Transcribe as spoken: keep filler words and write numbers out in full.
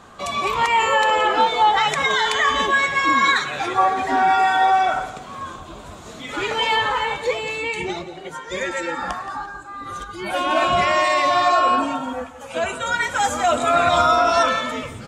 저희 소원에서 왔어요.